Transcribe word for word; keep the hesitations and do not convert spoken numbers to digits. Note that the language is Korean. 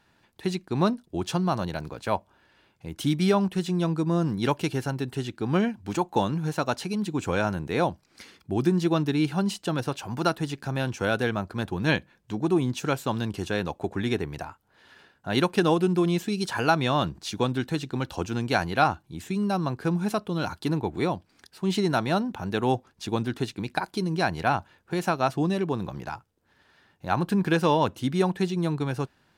퇴직금은 오천만 원이라는 거죠. 디비형 퇴직연금은 이렇게 계산된 퇴직금을 무조건 회사가 책임지고 줘야 하는데요. 모든 직원들이 현 시점에서 전부 다 퇴직하면 줘야 될 만큼의 돈을 누구도 인출할 수 없는 계좌에 넣고 굴리게 됩니다. 이렇게 넣어둔 돈이 수익이 잘 나면 직원들 퇴직금을 더 주는 게 아니라 이 수익 난 만큼 회사 돈을 아끼는 거고요. 손실이 나면 반대로 직원들 퇴직금이 깎이는 게 아니라 회사가 손해를 보는 겁니다. 아무튼 그래서 디비형 퇴직연금에서